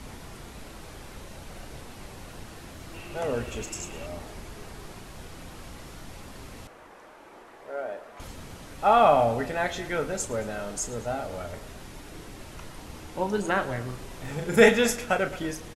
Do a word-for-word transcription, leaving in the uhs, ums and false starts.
That worked just as well. Alright. Oh, we can actually go this way now instead of that way. What was that way? They just cut a piece.